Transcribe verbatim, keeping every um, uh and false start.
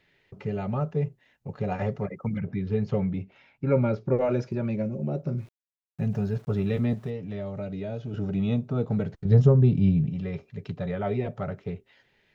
que la mate o que la deje por ahí convertirse en zombie. Y lo más probable es que ella me diga, no, mátame. Entonces posiblemente le ahorraría su sufrimiento de convertirse en zombie y, y le, le quitaría la vida para que